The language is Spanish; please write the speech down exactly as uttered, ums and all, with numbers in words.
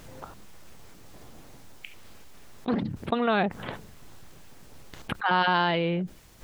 Ponlo a ver. Ay.